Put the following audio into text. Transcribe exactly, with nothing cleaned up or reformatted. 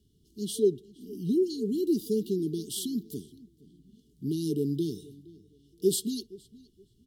I said, you're already thinking about something night and day. It's not